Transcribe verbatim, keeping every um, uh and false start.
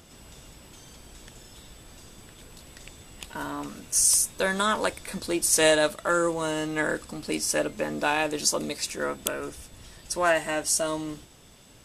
Um, it's, they're not like a complete set of Irwin or a complete set of Bandai. They're just a mixture of both. That's why I have some